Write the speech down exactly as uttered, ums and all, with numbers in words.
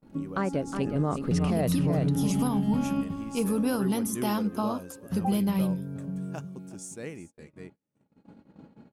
I don't think the Marquis cared. Qui jouait en rouge évoluait au Lansdowne Park de Blenheim. To say anything. They